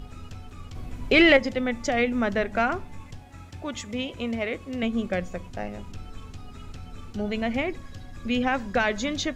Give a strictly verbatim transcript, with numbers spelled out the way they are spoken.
Illegitimate child mother का कुछ भी इनहेरिट नहीं कर सकता है। Moving ahead, we have guardianship